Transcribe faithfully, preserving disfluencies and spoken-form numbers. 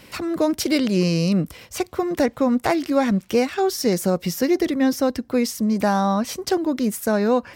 삼공칠일 님 새콤달콤 딸기와 함께 하우스에서 빗소리 들으면서 듣고 있습니다. 신청곡이 있어요.